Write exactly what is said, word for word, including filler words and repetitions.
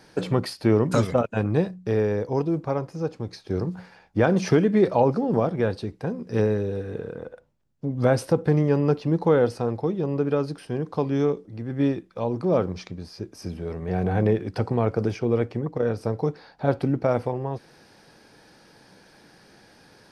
açmak istiyorum Tabii. müsaadenle. Ee, orada bir parantez açmak istiyorum. Yani şöyle bir algı mı var gerçekten? Ee, Verstappen'in yanına kimi koyarsan koy yanında birazcık sönük kalıyor gibi bir algı varmış gibi se- seziyorum. Yani hani takım arkadaşı olarak kimi koyarsan koy her türlü performans